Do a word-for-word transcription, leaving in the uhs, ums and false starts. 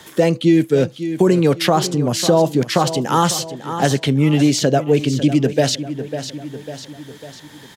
Thank you for putting your trust in myself, your trust in us as a community so that we can give you the best.